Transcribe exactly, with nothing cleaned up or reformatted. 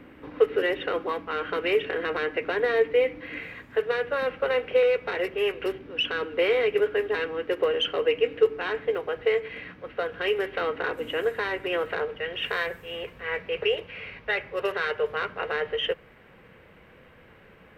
حضور شما با همه شنوندگان عزیز. خدمتتون عرض کنم که برای امروز دوشنبه اگه بخوایم در مورد بارش‌ها بگیم تو برخی نقاط استان‌هایی مثل آذربایجان غربی، آذربایجان شرقی، اردبیل، رگبار و رعد و برق و وزش